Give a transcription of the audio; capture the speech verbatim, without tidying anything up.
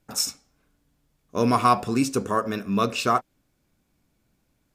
Omaha Police Department mugshot.